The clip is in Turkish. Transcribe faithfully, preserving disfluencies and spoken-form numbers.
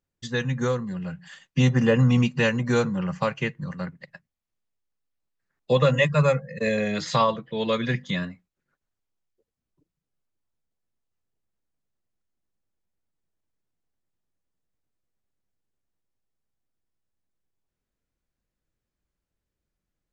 Yüzlerini görmüyorlar. Birbirlerinin mimiklerini görmüyorlar. Fark etmiyorlar bile. Yani. O da ne kadar e, sağlıklı olabilir ki yani.